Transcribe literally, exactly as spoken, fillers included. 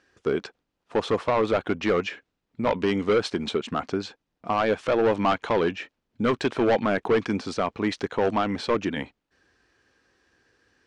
that, for so far as I could judge, not being versed in such matters, I, a fellow of my college, noted for what my acquaintances are pleased to call my misogyny.